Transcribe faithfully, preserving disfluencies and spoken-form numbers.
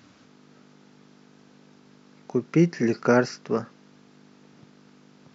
купить лекарства